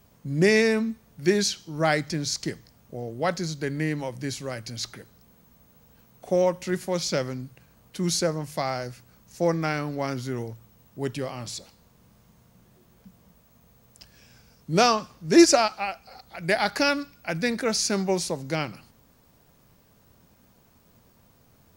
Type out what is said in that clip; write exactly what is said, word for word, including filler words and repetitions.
name this writing script, or what is the name of this writing script? Call three four seven, two seven five, four nine one zero with your answer. Now, these are uh, the Akan Adinkra symbols of Ghana.